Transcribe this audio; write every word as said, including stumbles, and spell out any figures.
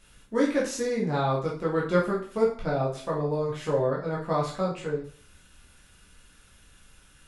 We could see now that there were different footpaths from along shore and across country.